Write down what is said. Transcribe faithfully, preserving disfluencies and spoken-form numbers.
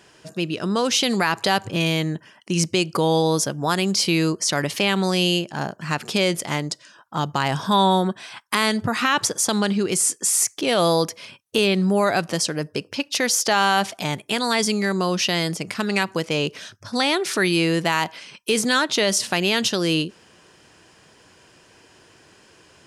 maybe emotion wrapped up in these big goals of wanting to start a family, uh, have kids, and uh, buy a home, and perhaps someone who is skilled in more of the sort of big picture stuff and analyzing your emotions and coming up with a plan for you that is not just financially